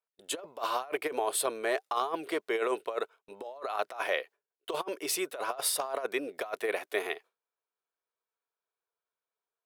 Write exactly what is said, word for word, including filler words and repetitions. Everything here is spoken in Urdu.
جب بہار کے موسم میں آم کے پیڑوں پر بور آتا ہے تو ہم اسی طرح سارا دن گاتے رہتے ہیں۔